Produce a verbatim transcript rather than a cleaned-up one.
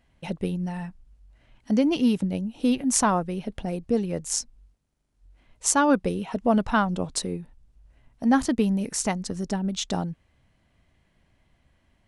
had been there, and in the evening he and Sowerby had played billiards. Sowerby had won a pound or two, and that had been the extent of the damage done.